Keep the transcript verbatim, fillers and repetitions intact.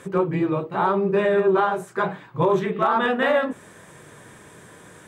To bilo tam, gde laska goži plamenem.